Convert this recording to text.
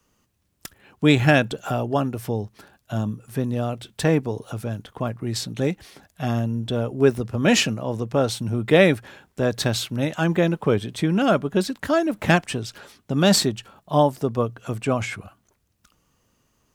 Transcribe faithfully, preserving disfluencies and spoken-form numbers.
We had a wonderful um, vineyard table event quite recently, and uh, with the permission of the person who gave their testimony, I'm going to quote it to you now because it kind of captures the message of the book of Joshua.